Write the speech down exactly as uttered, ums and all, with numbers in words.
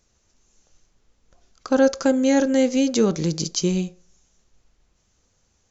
короткомерные видео для детей